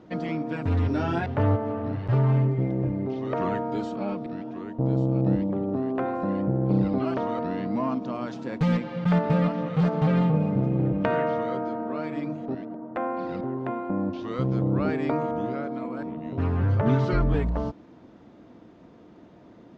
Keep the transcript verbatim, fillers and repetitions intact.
nineteen fifty-nine. Break this up, break this up, break, break, break, montage technique. Further writing, further writing. You had no music.